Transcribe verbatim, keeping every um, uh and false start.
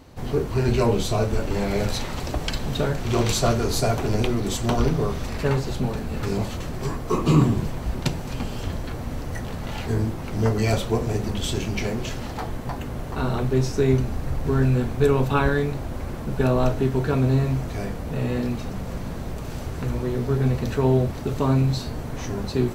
When did y'all decide that, may I ask? I'm sorry? Did y'all decide that this afternoon or this morning? Or? That was this morning, yes. Yeah. And may we ask what made the decision change? Uh, basically, we're in the middle of hiring. We've got a lot of people coming in. Okay. And you know, we, we're going to control the funds sure. to